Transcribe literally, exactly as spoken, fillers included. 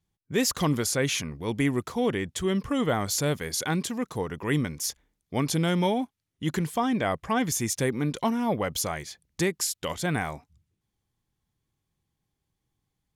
This conversation will be recorded to improve our service and to record agreements. Want to know more? You can find our privacy statement on our website, dix dot n l.